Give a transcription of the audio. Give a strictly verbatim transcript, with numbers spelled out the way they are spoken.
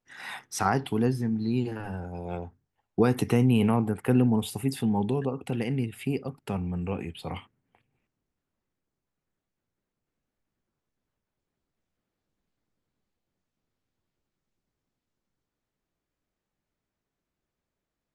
ساعات، ولازم ليه آه، وقت تاني نقعد نتكلم ونستفيد في الموضوع ده أكتر، لأن فيه أكتر من رأي بصراحة.